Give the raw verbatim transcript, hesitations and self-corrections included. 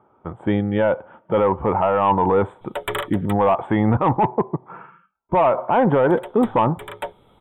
haven't seen yet that I would put higher on the list, even without seeing them. But I enjoyed it. It was fun.